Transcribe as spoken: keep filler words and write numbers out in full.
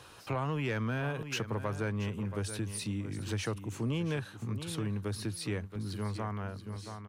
Planujemy przeprowadzenie inwestycji ze środków unijnych. To są inwestycje związane